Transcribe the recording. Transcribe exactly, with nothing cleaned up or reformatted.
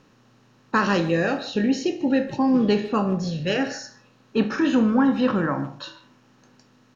Par ailleurs, celui-ci pouvait prendre des formes diverses et plus ou moins virulentes.